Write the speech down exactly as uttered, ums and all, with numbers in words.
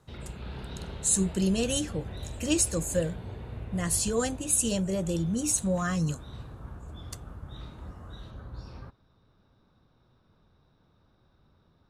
Su primer hijo, Christopher, nació en diciembre del mismo año.